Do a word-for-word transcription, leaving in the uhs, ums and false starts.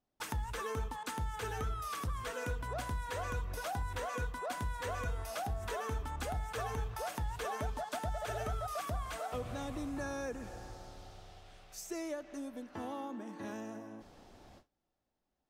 Ốc là dinner sẽ từ bên hôm mẹ hà